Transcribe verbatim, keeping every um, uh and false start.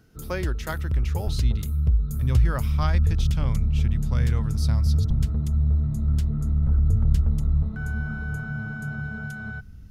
Play your Traktor Kontrol C D, and you'll hear a high-pitched tone should you play it over the sound system.